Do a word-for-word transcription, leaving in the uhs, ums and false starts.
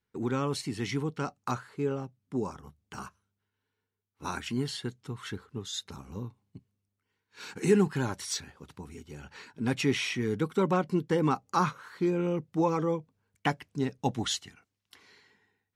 Události ze života Achilla Poirota. Vážně se to všechno stalo? Jenom krátce, odpověděl, načež doktor Barton téma Achille Poirot taktně opustil.